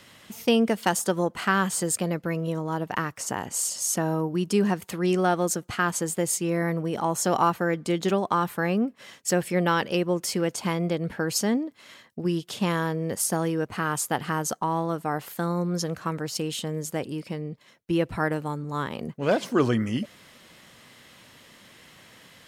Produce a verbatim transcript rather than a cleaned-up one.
I think a festival pass is going to bring you a lot of access. So we do have three levels of passes this year, and we also offer a digital offering. So if you're not able to attend in person, we can sell you a pass that has all of our films and conversations that you can be a part of online. Well, that's really neat.